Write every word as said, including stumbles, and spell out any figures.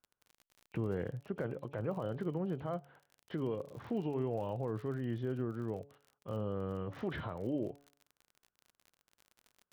对，就感觉感觉好像这个东西它这个副作用啊，或者说是一些就是这种呃副产物，